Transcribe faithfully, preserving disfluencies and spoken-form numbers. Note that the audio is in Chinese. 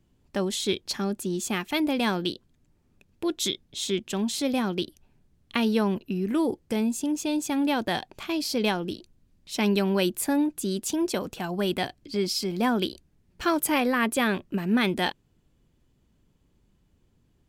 都是超级下饭的料理。不只是中式料理，爱用鱼露跟新鲜香料的泰式料理，善用味噌及清酒调味的日式料理，泡菜辣酱满满的。